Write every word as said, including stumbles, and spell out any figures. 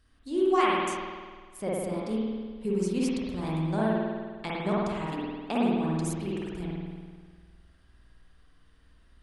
"You wait," said Sandy, who was used to playing low and not having anyone dispute with him.